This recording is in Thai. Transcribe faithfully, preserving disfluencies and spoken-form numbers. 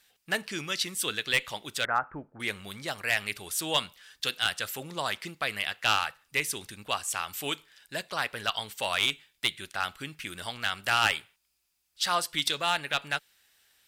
นั่นคือเมื่อชิ้นส่วนเล็กๆของอุจจาระถูกเหวี่ยงหมุนอย่างแรงในโถส้วมจนอาจจะฟุ้งลอยขึ้นไปในอากาศได้สูงถึงกว่าสามฟุตและกลายเป็นละอองฝอยติดอยู่ตามพื้นผิวในห้องน้ำได้ชาร์ลส์ พีเจอร์บ้านนะครับนัก